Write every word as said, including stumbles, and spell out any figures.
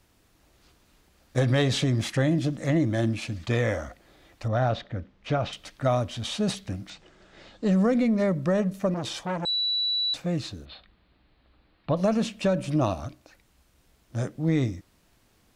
It may seem strange that any men should dare to ask a just God's assistance in wringing their bread from the sweat of faces. But let us judge not that we